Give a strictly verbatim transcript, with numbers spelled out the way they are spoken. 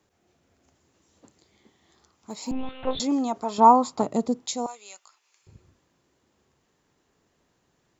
афина скажи мне пожалуйста этот человек